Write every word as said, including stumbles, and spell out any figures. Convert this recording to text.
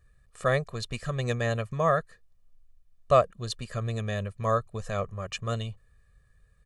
Frank was becoming a man of mark, but was becoming a man of mark without much money.